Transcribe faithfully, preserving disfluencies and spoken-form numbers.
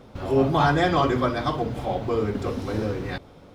ผมมาแน่นอนเดี๋ยวก่อนนะครับผมขอเบอร์จดไว้เลยเนี่ย